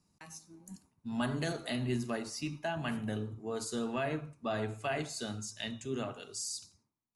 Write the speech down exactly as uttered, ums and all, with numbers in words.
Mandal and his wife Sita Mandal were survived by five sons and two daughters.